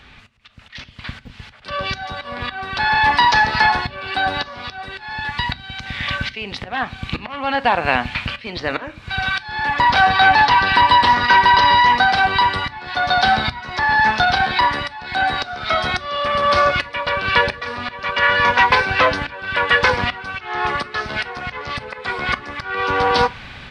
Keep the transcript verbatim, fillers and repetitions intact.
Fins demà. Molt bona tarda. Fins demà.